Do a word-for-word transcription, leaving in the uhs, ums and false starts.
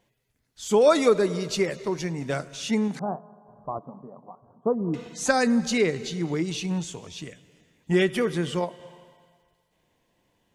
所有的一切都是你的心态发生变化。所以三界即唯心所现，也就是说，